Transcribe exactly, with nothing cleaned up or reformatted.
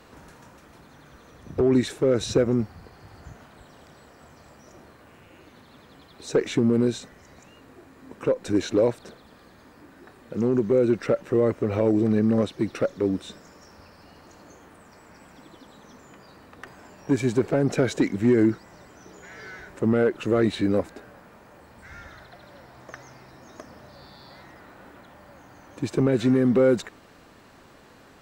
Ballie's first seven section winners clocked to this loft, and all the birds are trapped through open holes on them nice big trap boards. This is the fantastic view from Eric's racing loft. Just imagine them birds